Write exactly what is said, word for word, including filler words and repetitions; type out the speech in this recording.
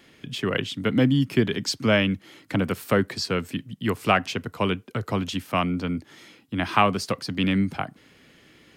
situation. But maybe you could explain kind of the focus of your flagship ecolo- ecology fund and, you know, how the stocks have been impacted.